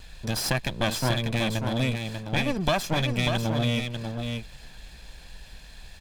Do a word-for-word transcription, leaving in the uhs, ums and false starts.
the second best running game in the league. Maybe the best running game in the league.